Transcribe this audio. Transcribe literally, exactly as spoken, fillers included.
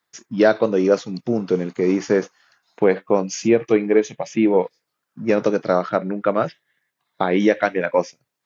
Ya cuando llegas a un punto en el que dices, pues con cierto ingreso pasivo ya no tengo que trabajar nunca más, ahí ya cambia la cosa.